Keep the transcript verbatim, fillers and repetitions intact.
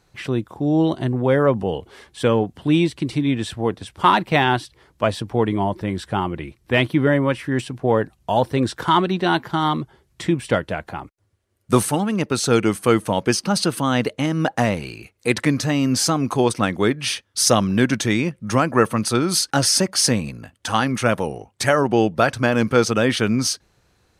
actually cool and wearable. So please continue to support this podcast by supporting All Things Comedy. Thank you very much for your support. all things comedy dot com, tubestart dot com. The following episode of Fofop is classified M A. It contains some coarse language, some nudity, drug references, a sex scene, time travel, terrible Batman impersonations,